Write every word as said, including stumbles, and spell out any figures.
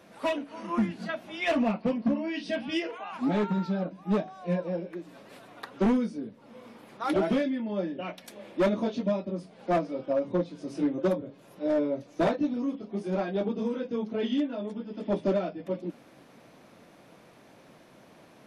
Конкуруюча фірма, конкуруюча фірма. Мейдинджер. Ні, е, е, друзі, любимі мої, так. Я не хочу багато розказувати, але хочеться все рівно. Добре, е, давайте в ігру таку зіграємо. Я буду говорити Україна, а ви будете повторяти. Потім...